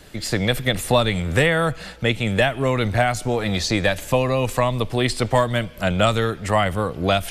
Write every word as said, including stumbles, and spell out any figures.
Significant flooding there, making that road impassable, and you see that photo from the police department. Another driver left